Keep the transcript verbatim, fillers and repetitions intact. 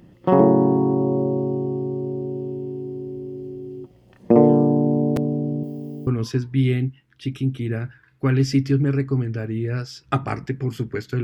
¿Conoces bien Chiquinquirá? ¿Cuáles sitios me recomendarías? Aparte, por supuesto, de